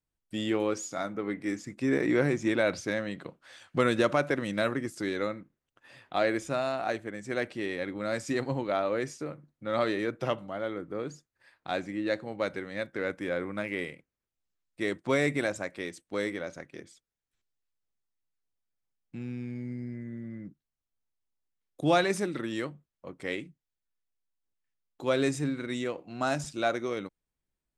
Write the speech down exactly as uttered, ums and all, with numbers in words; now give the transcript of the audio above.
Dios santo, porque sé que ibas a decir el arsénico. Bueno, ya para terminar, porque estuvieron. A ver, esa, a diferencia de la que alguna vez sí hemos jugado esto, no nos había ido tan mal a los dos. Así que ya como para terminar, te voy a tirar una que, que puede que la saques, puede que la saques. Mm, ¿cuál es el río? Ok. ¿Cuál es el río más largo del mundo?